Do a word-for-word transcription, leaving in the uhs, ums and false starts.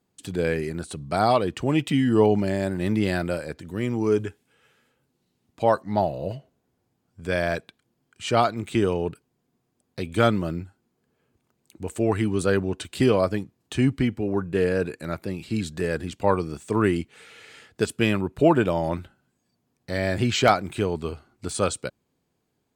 today, and it's about a twenty-two-year-old man in Indiana at the Greenwood Park Mall that shot and killed a gunman before he was able to kill. I think two people were dead, and I think he's dead. He's part of the three that's being reported on, and he shot and killed the, the suspect.